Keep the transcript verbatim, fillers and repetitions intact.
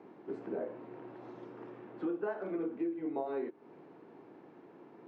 this today. So with that, I'm going to give you my